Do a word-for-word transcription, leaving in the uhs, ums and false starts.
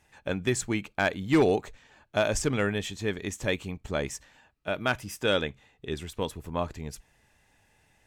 And this week at York, uh, a similar initiative is taking place. Uh, Matty Sterling is responsible for marketing and